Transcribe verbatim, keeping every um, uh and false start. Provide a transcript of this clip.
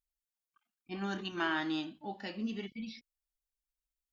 E non rimani. Ok, quindi preferisci...